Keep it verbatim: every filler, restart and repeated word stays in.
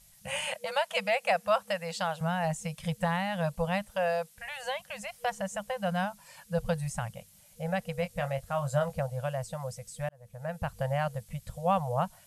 Emma Québec apporte des changements à ses critères pour être plus inclusif face à certains donneurs de produits sanguins. Emma Québec permettra aux hommes qui ont des relations homosexuelles avec le même partenaire depuis trois mois